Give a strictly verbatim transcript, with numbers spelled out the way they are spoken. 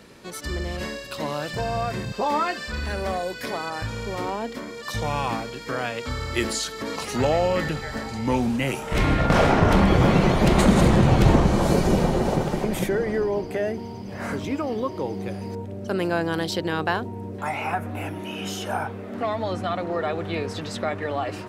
Mister Monair. Claude. Claude. Claude. Hello, Claude. Claude. Claude, right. It's Claude Monet. You sure you're okay? Because you don't look okay. Something going on I should know about? I have amnesia. Normal is not a word I would use to describe your life.